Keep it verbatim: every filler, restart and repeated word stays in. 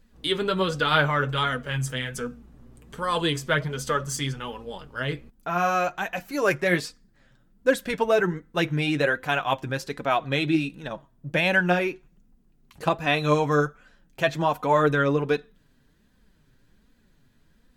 even the most diehard of diehard Pens fans are probably expecting to start the season oh and one, right? Uh, I, I feel like there's there's people that are like me that are kind of optimistic about maybe, you know, banner night, cup hangover, catch them off guard. They're a little bit